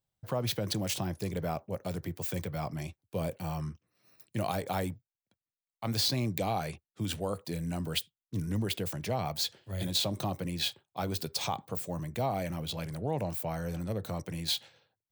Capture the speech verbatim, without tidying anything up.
probably spend too much time thinking about what other people think about me. But, um, you know, I, I, I'm the same guy who's worked in numbers, you know, numerous different jobs. Right. And in some companies, I was the top performing guy and I was lighting the world on fire. And in other companies,